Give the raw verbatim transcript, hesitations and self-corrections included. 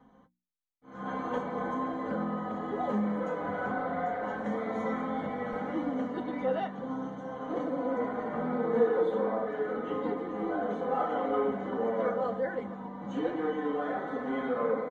Dirty.